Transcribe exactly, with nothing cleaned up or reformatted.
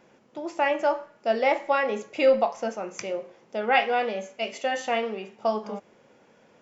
two signs orh the left one is pill boxes on sale the right one is extra shine with pearl tooth